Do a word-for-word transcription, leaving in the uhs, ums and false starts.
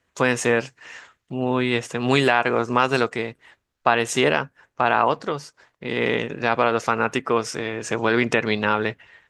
pueden ser muy, este, muy largos, más de lo que pareciera para otros. Eh, ya para los fanáticos eh, se vuelve interminable.